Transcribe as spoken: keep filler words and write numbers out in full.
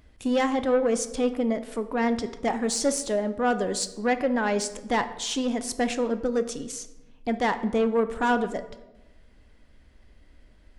Kia had always taken it for granted that her sister and brothers recognized that she had special abilities, and that they were proud of it.